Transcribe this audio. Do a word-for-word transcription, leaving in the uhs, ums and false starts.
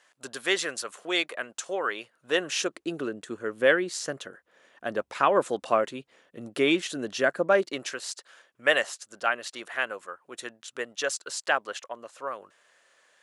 The divisions of Whig and Tory then shook England to her very centre, and a powerful party, engaged in the Jacobite interest, menaced the dynasty of Hanover, which had been just established on the throne.